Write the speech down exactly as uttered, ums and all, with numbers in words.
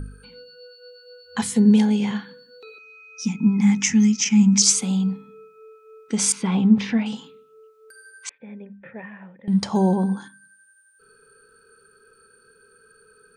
A familiar, yet naturally changed scene. The same tree, standing proud and tall.